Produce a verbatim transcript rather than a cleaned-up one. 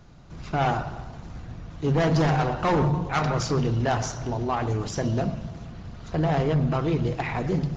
فإذا جاء القول عن رسول الله صلى الله عليه وسلم فلا ينبغي لأحد